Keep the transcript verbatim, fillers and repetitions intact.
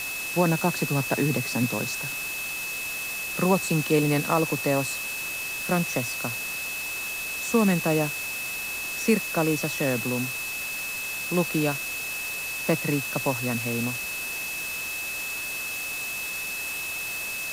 vuonna kaksituhattayhdeksäntoista. Ruotsinkielinen alkuteos Francesca. Suomentaja Sirkka-Liisa Sjöblom. Lukija Petriikka Pohjanheimo.